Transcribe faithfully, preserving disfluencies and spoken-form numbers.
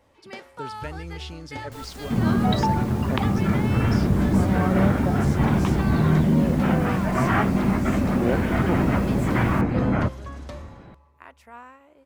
There's vending machines in every square mile per second. I tried.